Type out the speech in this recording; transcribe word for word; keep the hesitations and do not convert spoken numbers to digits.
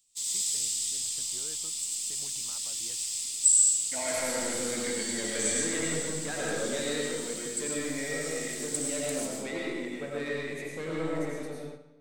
Sí, en, en el sentido de esos, de multimapas y eso. No, esa es la cosa que tenía que decir. Ya, ya, ya, pero dije, yo tenía que no, después de ese juego,